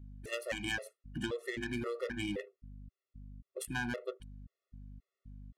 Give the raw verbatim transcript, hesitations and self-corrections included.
दस आइडियाज जो field grow करनी है, उसमें अगर कुछ